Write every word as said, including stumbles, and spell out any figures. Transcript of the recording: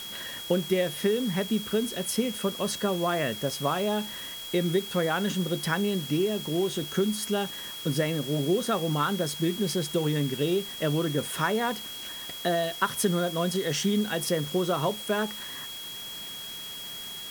Und der Film Happy Prince erzählt von Oscar Wilde. Das war ja im viktorianischen Britannien der große Künstler und sein großer Roman Das Bildnis des Dorian Gray, er wurde gefeiert, äh, achtzehnhundertneunzig erschienen als sein Prosa-Hauptwerk.